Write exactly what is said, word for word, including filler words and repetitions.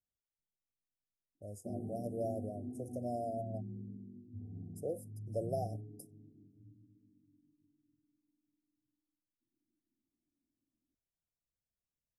بس يا عم، واحد واحد يا عم، شفت انا؟ شفت دلعت.